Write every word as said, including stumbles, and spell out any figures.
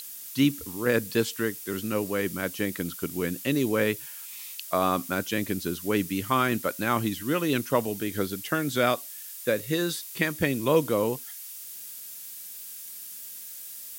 deep red district. There's no way Matt Jenkins could win anyway. Uh, Matt Jenkins is way behind, but now he's really in trouble because it turns out that his campaign logo